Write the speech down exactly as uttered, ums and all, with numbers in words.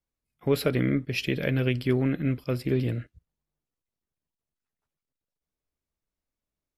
Außerdem besteht eine Region in Brasilien.